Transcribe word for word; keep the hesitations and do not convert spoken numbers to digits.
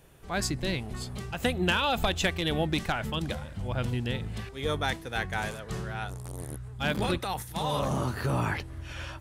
Spicy things. I think now if I check in, it won't be Kai Fun Guy. We'll have new name. We go back to that guy that we were at. I have what the fuck? Oh, God.